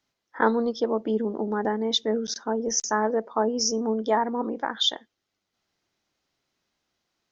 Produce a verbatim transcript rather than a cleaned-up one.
همونی که با بیرون اومدنش به روزهای سرد پاییزیمون گرما میبخشه.